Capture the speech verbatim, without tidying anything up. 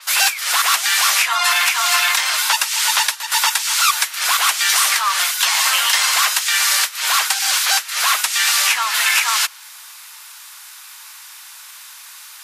Come, come.